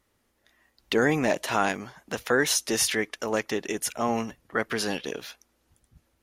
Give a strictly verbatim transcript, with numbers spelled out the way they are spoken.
During that time, the first district elected its own representative.